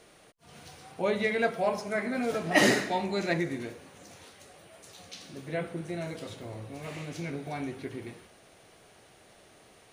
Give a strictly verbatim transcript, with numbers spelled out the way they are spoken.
ওই যেগুলো ফলস রাখবেন ওটা ভালো করে কম করে রাখি দিবে, বিরাট খুলতে না কষ্ট হবে। তোমরা তো মেশিনে ঢুকমান দিচ্ছ ঠিকই।